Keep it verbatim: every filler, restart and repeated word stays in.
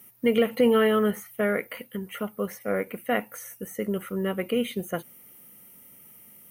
Neglecting ionospheric and tropospheric effects, the signal from navigation satellites